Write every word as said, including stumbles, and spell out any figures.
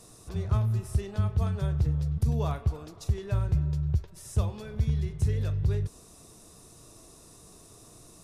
Me office in a Panama to our country land. Some really tail up with